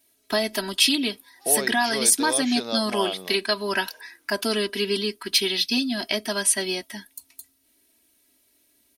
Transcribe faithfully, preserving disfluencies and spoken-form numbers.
Поэтому Чили сыграло весьма заметную роль в переговорах, которые привели к учреждению этого Совета.